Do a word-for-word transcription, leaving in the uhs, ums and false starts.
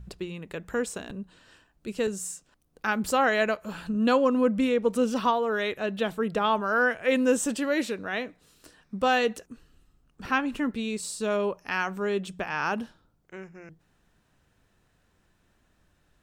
to being a good person, because I'm sorry, I don't, no one would be able to tolerate a Jeffrey Dahmer in this situation, right? But having her be so average bad, mm-hmm.